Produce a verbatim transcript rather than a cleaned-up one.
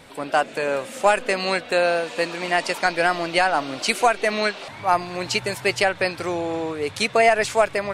Contat foarte mult pentru mine acest campionat mondial, am muncit foarte mult, am muncit în special pentru echipă iarăși foarte mult.